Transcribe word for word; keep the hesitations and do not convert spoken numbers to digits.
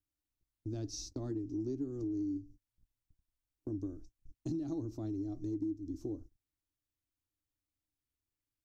that started literally from birth. And now we're finding out maybe even before.